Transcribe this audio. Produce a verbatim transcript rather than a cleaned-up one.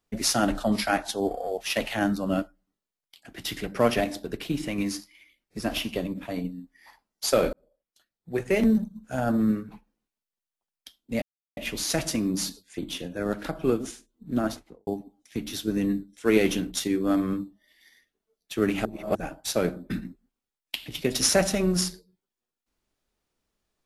maybe sign a contract or, or shake hands on a, a particular project, but the key thing is, is actually getting paid. So within um, the actual settings feature, there are a couple of nice little features within FreeAgent to, um, to really help you with that. So if you go to settings,